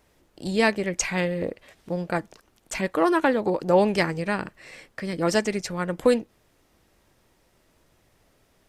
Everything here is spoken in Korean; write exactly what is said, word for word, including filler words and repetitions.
이야기를 잘 뭔가 잘 끌어나가려고 넣은 게 아니라 그냥 여자들이 좋아하는 포인트